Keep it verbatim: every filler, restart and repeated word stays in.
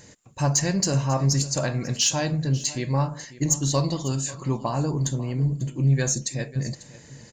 Patente haben sich zu einem entscheidenden Thema insbesondere für globale Unternehmen und Universitäten entwickelt.